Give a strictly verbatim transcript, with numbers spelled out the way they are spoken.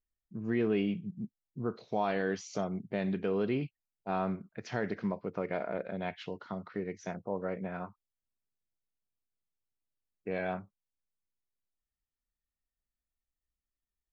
really requires some bendability. Um, it's hard to come up with like a, a- an actual concrete example right now. Yeah.